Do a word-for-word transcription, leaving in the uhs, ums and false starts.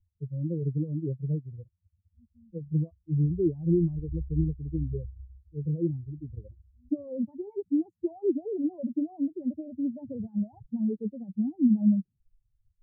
இப்போ வந்து ஒரு கிலோ வந்து எட்டு ரூபாய்க்கு கொடுக்குறோம். எட்டு ரூபா இது வந்து யாருமே மார்க்கெட்டில் சென்னையில் கொடுக்க முடியாது. எட்டு ரூபாய்க்கு நாங்கள் கொடுத்துட்ருக்கோம். ஸோ இது பார்த்தீங்கன்னா ஃபுல்லாக ஸ்டோன்ஸு. இது வந்து ஒரு கிலோ வந்து டுவெண்ட்டி ஃபைவ் ருபீஸ் தான் சொல்கிறாங்க. நான் உங்களுக்கு கொடுத்து காட்டுறேன்.